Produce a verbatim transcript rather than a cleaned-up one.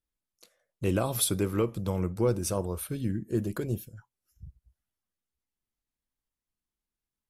Les larves se développent dans le bois des arbres feuillus et des conifères.